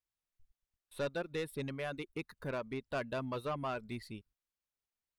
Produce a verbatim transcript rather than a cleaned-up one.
ਸਦਰ ਦੇ ਸਿਨਮਿਆਂ ਦੀ ਇਕ ਖਰਾਬੀ ਤੁਹਾਡਾ ਮਜ਼ਾ ਮਾਰਦੀ ਸੀ.